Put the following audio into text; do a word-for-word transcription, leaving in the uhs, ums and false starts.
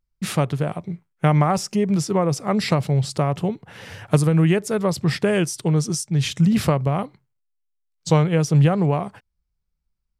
geliefert werden. Ja, maßgebend ist immer das Anschaffungsdatum. Also wenn du jetzt etwas bestellst und es ist nicht lieferbar, sondern erst im Januar,